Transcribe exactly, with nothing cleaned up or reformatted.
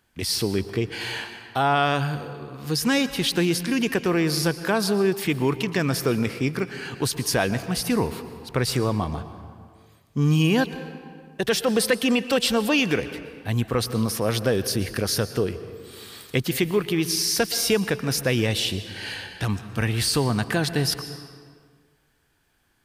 С улыбкой. А вы знаете, что есть люди, которые заказывают фигурки для настольных игр у специальных мастеров? Спросила мама. Нет. Это чтобы с такими точно выиграть. Они просто наслаждаются их красотой. Эти фигурки ведь совсем как настоящие. Там прорисована каждая...